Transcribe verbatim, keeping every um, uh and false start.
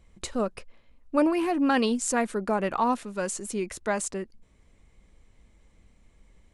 took. When we had money, Cypher got it off of us, as he expressed it.